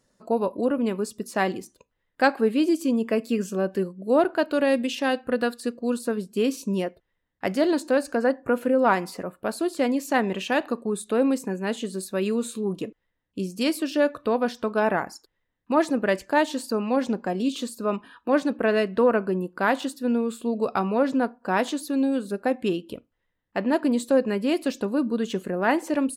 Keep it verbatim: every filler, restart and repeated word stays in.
какого уровня вы специалист. Как вы видите, никаких золотых гор, которые обещают продавцы курсов, здесь нет. Отдельно стоит сказать про фрилансеров. По сути, они сами решают, какую стоимость назначить за свои услуги. И здесь уже кто во что горазд. Можно брать качеством, можно количеством, можно продать дорого некачественную услугу, а можно качественную за копейки. Однако не стоит надеяться, что вы, будучи фрилансером,